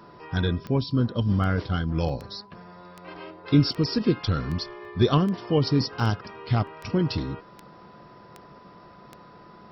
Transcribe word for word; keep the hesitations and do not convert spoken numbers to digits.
and enforcement of maritime laws. In specific terms, the Armed Forces Act Cap twenty